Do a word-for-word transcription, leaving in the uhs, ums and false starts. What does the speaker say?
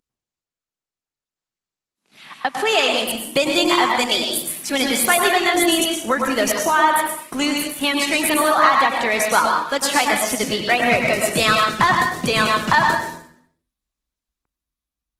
A plie means bending of the knees. So we're going to just slightly bend those knees, work through those quads, glutes, hamstrings, and a little adductor as well. Let's try this to the beat. Right here it goes down, up, down, up.